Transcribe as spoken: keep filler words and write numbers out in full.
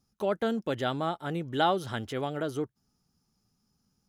cotton पजामा आनी blouse हांचे वांगडा जोड